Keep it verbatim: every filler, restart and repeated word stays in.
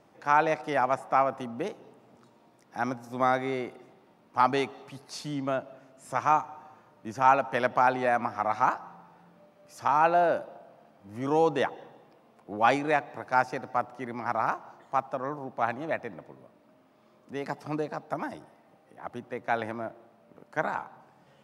කාලයක් ඒ අවස්ථාව තිබ්බේ ඇමතිතුමාගේ පඹේ පිච්චීම සහ විශාල පෙළපාලි යෑම හරහා විශාල විරෝධයක් වෛරයක් ප්‍රකාශයට පත් කිරීම හරහා පත්තරවල රූපහානිය වැටෙන්න පුළුවන්. ඒකත් හොඳ එකක් තමයි. අපිත් එක්කල් එහෙම කරා.